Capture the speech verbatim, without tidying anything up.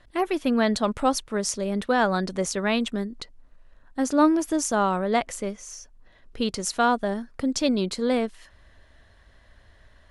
Everything went on prosperously and well under this arrangement, as long as the Tsar Alexis, Peter's father, continued to live.